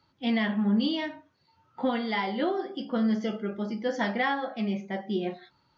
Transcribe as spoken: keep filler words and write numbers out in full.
en armonía con la luz y con nuestro propósito sagrado en esta tierra.